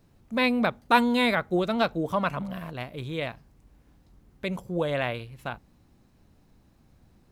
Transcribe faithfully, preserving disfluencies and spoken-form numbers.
แม่งแบบตั้งแง่กับกูตั้งกับกูเข้ามาทำงานแล้วไอ้เหี้ยเป็นคุยอะไรสัตว์